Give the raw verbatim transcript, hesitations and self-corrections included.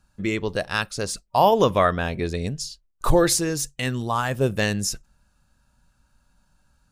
be able to access all of our magazines, courses, and live events